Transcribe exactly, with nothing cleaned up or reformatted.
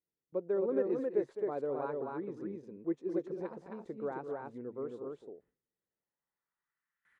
But their limit is fixed by their lack of reason, which is a capacity to grasp the universal.